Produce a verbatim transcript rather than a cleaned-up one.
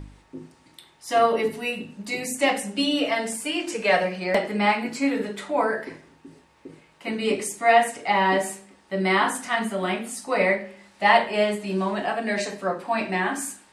So if we do steps B and C together here, that the magnitude of the torque can be expressed as the mass times the length squared. That is the moment of inertia for a point mass.